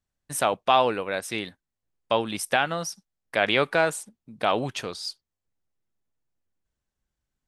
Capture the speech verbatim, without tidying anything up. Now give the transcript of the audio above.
Sao Paulo, Brasil. Paulistanos, cariocas, gauchos.